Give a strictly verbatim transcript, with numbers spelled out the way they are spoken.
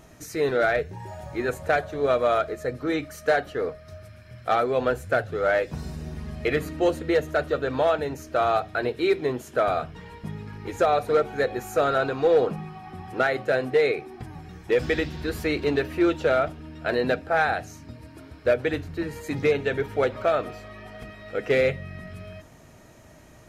Scene, right, is a statue of a, it's a Greek statue, a Roman statue, right? It is supposed to be a statue of the morning star and the evening star. It also represents the sun and the moon, night and day. The ability to see in the future and in the past. The ability to see danger before it comes. Okay?